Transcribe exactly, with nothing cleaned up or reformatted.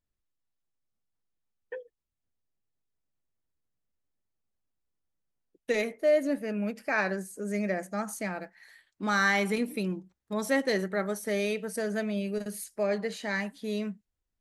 Certeza, vai ser muito caros os ingressos, nossa senhora. Mas, enfim, com certeza, para você e para seus amigos, pode deixar que